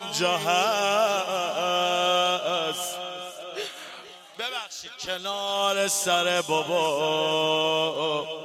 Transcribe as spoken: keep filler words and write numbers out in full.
اونجا هست. ببخشید کنار سر بابا